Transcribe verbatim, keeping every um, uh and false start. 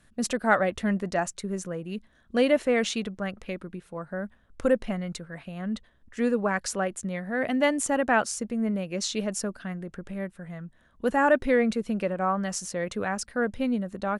Mister Cartwright turned the desk to his lady, laid a fair sheet of blank paper before her, put a pen into her hand, drew the wax lights near her, and then set about sipping the negus she had so kindly prepared for him, without appearing to think it at all necessary to ask her opinion of the document.